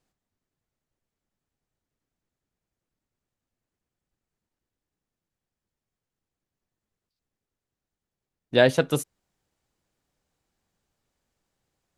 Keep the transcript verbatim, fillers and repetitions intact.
Ja, ich habe das,